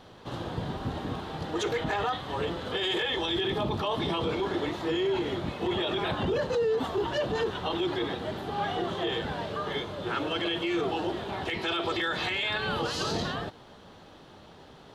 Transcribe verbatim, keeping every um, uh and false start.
Would you pick that up for him? Hey, hey, want to get a cup of coffee? How about a movie? What do you say? Oh yeah, look at that. I'm looking at it. Yeah, good. I'm looking at you. Pick that up with your hands.